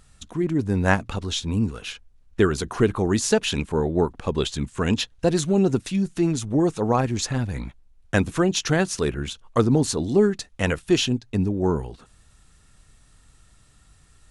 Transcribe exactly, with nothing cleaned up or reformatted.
greater than that published in English. There is a critical reception for a work published in French that is one of the few things worth a writer's having, and the French translators are the most alert and efficient in the world.